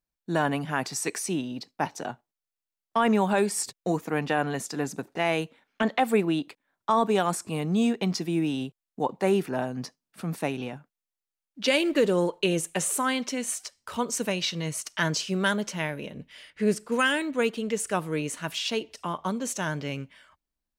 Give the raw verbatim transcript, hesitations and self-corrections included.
learning how to succeed better. I'm your host, author and journalist Elizabeth Day, and every week I'll be asking a new interviewee what they've learned from failure. Jane Goodall is a scientist, conservationist and humanitarian whose groundbreaking discoveries have shaped our understanding